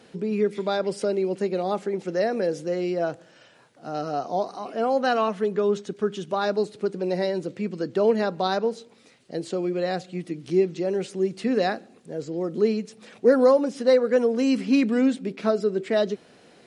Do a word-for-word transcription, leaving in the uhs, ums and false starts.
Be here for Bible Sunday. We'll take an offering for them as they, uh, uh, all, and all that offering goes to purchase Bibles, to put them in the hands of people that don't have Bibles. And so we would ask you to give generously to that as the Lord leads. We're in Romans today. We're going to leave Hebrews because of the tragic